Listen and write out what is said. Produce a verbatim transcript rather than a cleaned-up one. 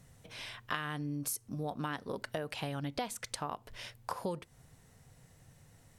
And what might look okay on a desktop could